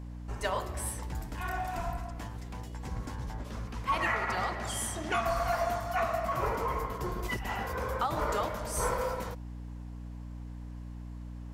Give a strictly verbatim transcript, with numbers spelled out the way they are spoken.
Dogs. Pedigree dogs. Old dogs.